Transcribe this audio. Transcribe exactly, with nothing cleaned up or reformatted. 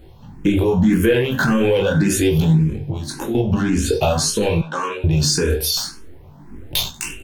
It will be very calm weather this evening with cool breeze and sun down the set.